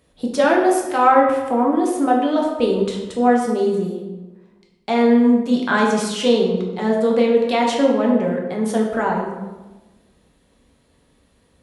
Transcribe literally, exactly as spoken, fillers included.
He turned a scarred, formless muddle of paint towards Maisie, and the eyes strained as though they would catch her wonder and surprise.